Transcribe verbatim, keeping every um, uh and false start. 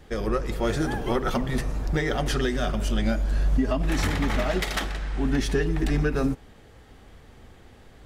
Oder? Ich weiß nicht, haben die, nee, haben schon länger, haben schon länger. Die haben das so geteilt und das stellen wir immer dann